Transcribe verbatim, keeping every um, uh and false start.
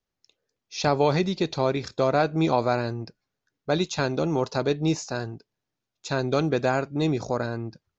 شواهدی که تاریخ دارد میآورند، ولی چندان مرتبط نیستند، چندان به درد نمیخورند